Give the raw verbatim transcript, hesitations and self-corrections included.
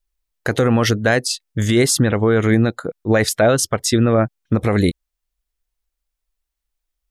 который может дать весь мировой рынок лайфстайла спортивного направления.